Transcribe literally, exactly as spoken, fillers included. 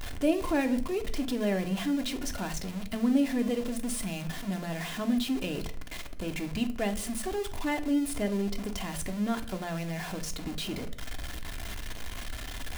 They inquired with great particularity how much it was costing, and when they heard that it was the same, no matter how much you ate, they drew deep breaths and settled quietly and steadily to the task of not allowing their host to be cheated.